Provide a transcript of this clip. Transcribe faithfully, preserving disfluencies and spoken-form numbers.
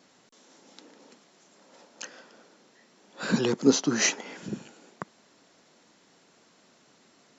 хлеб насущный